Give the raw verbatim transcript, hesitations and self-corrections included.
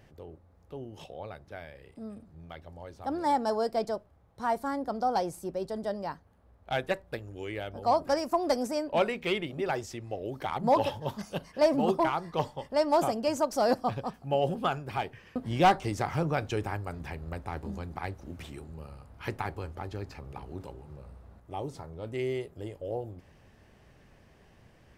都都可能真係唔係咁開心。咁、嗯、你係咪會繼續派翻咁多利是俾津津㗎？誒一定會嘅，嗰嗰啲封定先。我呢幾年啲利是冇減過，你冇減過，你唔好乘機縮水喎。冇問題。而家其實香港人最大問題唔係大部分人擺股票嘛，係大部分人擺咗喺層樓度啊嘛。樓層嗰啲你我。